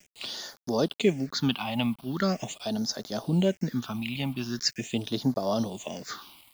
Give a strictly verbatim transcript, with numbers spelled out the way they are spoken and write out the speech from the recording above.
Woidke wuchs mit einem Bruder auf einem seit Jahrhunderten im Familienbesitz befindlichen Bauernhof auf.